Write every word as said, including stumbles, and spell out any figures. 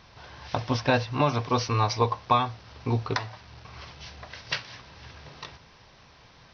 отпускать. Можно просто на слог по губками.